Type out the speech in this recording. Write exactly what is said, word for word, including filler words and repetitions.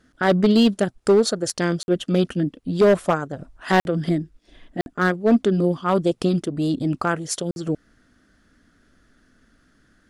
I believe that those are the stamps which Maitland, your father, had on him, and I want to know how they came to be in Carrie Stone's room.